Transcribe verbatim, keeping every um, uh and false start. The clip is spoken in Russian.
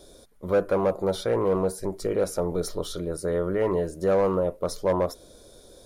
В этом отношении мы с интересом выслушали заявление, сделанное послом Австралии.